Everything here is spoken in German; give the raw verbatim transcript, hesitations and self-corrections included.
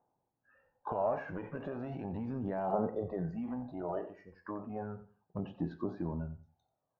Korsch widmete sich in diesen Jahren intensiven theoretischen Studien und Diskussionen.